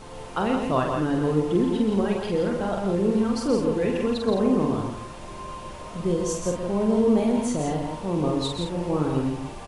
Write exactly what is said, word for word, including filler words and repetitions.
I thought my Lord Duke might care about learning how Silverbridge was going on. This the poor little man said, almost with a whine.